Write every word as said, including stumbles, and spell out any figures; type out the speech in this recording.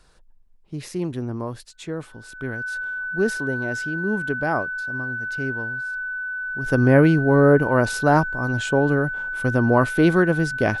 He seemed in the most cheerful spirits, whistling as he moved about among the tables, with a merry word or a slap on the shoulder for the more favored of his guests.